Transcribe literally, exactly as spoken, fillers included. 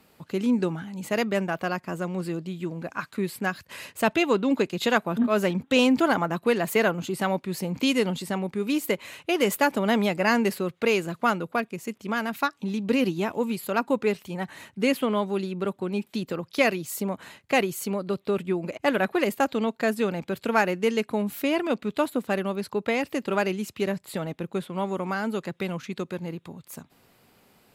che l'indomani sarebbe andata alla casa museo di Jung a Küsnacht. Sapevo dunque che c'era qualcosa in pentola, ma da quella sera non ci siamo più sentite, non ci siamo più viste, ed è stata una mia grande sorpresa quando qualche settimana fa in libreria ho visto la copertina del suo nuovo libro con il titolo chiarissimo Carissimo dottor Jung. E allora quella è stata un'occasione per trovare delle conferme o piuttosto fare nuove scoperte e trovare l'ispirazione per questo nuovo romanzo che è appena uscito per Neri Pozza.